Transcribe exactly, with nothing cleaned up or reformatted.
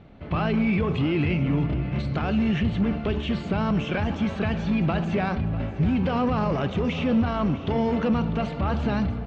По ее велению стали жить мы по часам, жрать и срать, ебаться. Не давала теща нам толком отоспаться.